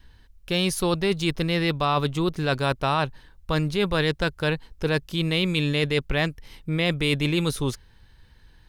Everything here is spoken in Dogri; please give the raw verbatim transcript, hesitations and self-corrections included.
केईं सौदे जित्तने दे बावजूद लगातार पं'जें ब'रें तक्कर तरक्की नेईं मिलने दे परैंत्त में बेदिली मसूस कीती।